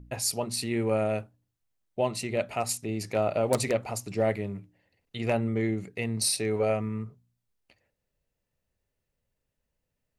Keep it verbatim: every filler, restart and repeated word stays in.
yes, once you uh, once you get past these guys, uh, once you get past the dragon, you then move into um,